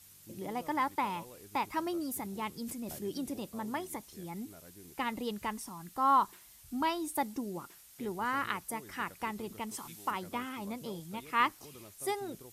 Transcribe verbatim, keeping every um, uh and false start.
หรืออะไรก็แล้วแต่แต่ถ้าไม่มีสัญญาณอินเทอร์เน็ตหรืออินเทอร์เน็ตมันไม่เสถียรการเรียนการสอนก็ไม่สะดวกหรือว่าอาจจะขาดการเรียนการสอนไปได้นั่นเองนะคะซึ่ง